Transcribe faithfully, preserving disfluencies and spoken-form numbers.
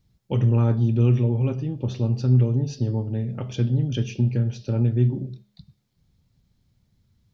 Od mládí byl dlouholetým poslancem Dolní sněmovny a předním řečníkem strany Whigů.